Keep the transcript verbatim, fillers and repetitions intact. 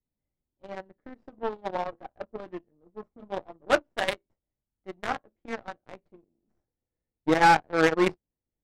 And the Crucible, while it got uploaded and was listenable on the website, did not appear on iTunes. Yeah, or at least